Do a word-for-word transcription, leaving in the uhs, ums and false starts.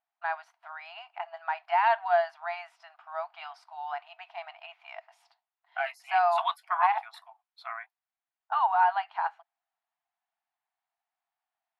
when I was three, and then my dad was raised in parochial school, and he became an atheist. I see. So, so what's parochial I, school? Sorry. Oh, I like Catholic.